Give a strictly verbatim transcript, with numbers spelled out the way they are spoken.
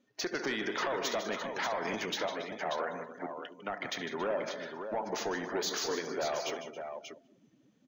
Typically, the car would stop making power, the engine would stop making power, and would not continue to rev long before you risk flooding the valves or